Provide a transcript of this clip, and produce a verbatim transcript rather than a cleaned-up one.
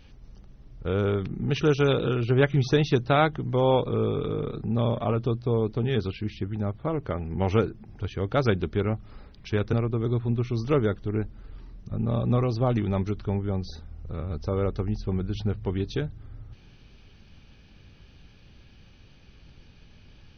Myślę, że, że w jakimś sensie tak, bo no, ale to, to, to nie jest oczywiście wina Falcon. Może to się okazać dopiero, czy ja ten Narodowego Funduszu Zdrowia, który no, no rozwalił nam, brzydko mówiąc, całe ratownictwo medyczne w powiecie.